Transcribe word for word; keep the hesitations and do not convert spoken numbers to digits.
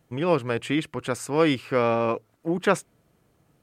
Miloš Mečíš počas svojich uh, účastí